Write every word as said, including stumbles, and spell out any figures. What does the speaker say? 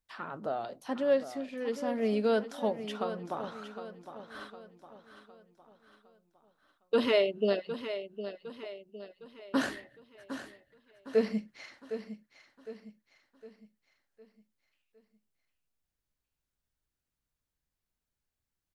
它的，它这个就是像是一个统称吧。对对对对对对对对对对对对。